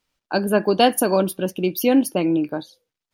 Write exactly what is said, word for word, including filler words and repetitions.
Executat segons prescripcions tècniques.